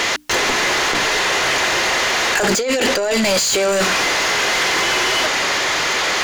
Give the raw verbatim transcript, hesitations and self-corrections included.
А где виртуальные силы?